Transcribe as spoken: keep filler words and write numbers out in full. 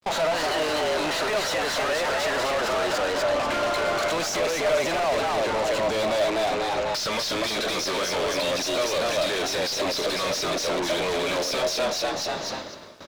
успел через свои, через свои, свои, кто серый кардинал ДНР. Само собой, так называемого Диггинстала определяется институт финансового целого лица.